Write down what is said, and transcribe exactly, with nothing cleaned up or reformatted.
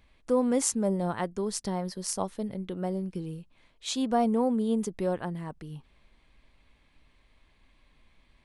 Though Miss Milner at those times was softened into melancholy, she by no means appeared unhappy.